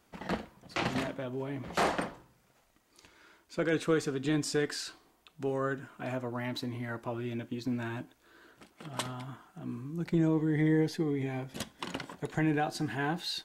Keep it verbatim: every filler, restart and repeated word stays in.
Let's open that bad boy. So I got a choice of a Gen six board. I have a ramps in here. I'll probably end up using that. Uh, I'm looking over here, so we have, I printed out some halves.